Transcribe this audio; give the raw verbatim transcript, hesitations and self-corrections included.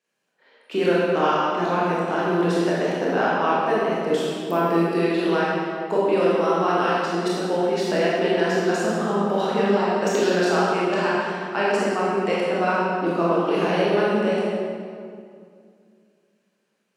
kirjoittaa ja rakentaa juuri sitä tehtävää varten, että jos vaan tyytyy sillain kopioimaan vaan aikaisemmista pohjista ja että mennään sillä samalla pohjalla, että sillä me saatiin tähän aikaisempaakin tehtävää, joka on ollut ihan erilainen tehtävä.